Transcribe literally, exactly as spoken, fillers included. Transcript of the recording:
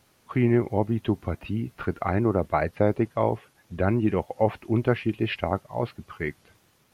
Eine Orbitopathie tritt ein- oder beidseitig auf, dann jedoch oft unterschiedlich stark ausgeprägt.